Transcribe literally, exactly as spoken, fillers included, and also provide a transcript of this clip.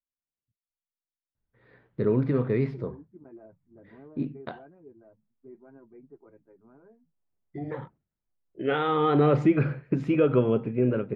De lo último que he Sí, la visto. última, la, la nueva de Y, Blade ah, Runner, de la Blade Runner veinte cuarenta y nueve. no, no, no, sigo, sigo como teniendo la